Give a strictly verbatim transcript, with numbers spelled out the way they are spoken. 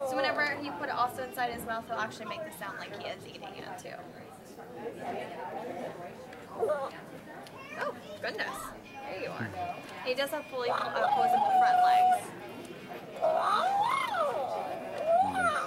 So whenever he put it also inside his mouth, he'll actually make the sound like he is eating it too. Oh, goodness. There you are. He does have fully opposable front legs.